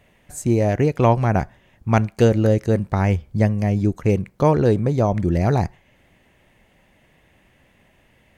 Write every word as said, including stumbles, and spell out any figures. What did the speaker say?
รัสเซียเรียกร้องมาน่ะมันเกินเลยเกินไปยังไงยูเครนก็เลยไม่ยอมอยู่แล้วแหละ